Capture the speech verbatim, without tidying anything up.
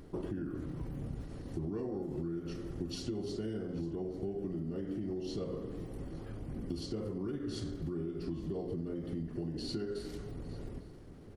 Here, the railroad bridge, which still stands, was built opened in nineteen oh seven. The Stephen Riggs Bridge was built in nineteen twenty-six.